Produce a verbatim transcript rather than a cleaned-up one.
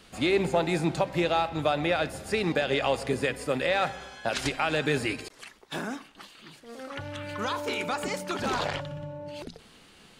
Jeden von diesen Top-Piraten waren mehr als zehn Berry ausgesetzt und er hat sie alle besiegt. Hä? Ruffy, was isst du da?